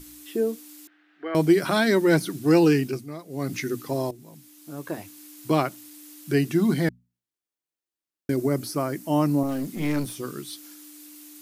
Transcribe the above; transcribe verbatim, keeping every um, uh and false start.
shoe? Well, the I R S really does not want you to call them. Okay. But they do have their website online answers.